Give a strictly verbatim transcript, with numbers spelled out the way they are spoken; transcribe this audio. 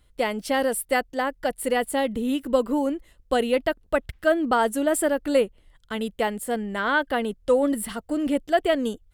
त्यांच्या रस्त्यातला कचऱ्याचा ढीग बघून पर्यटक पटकन बाजूला सरकले आणि त्यांचं नाक आणि तोंड झाकून घेतलं त्यांनी.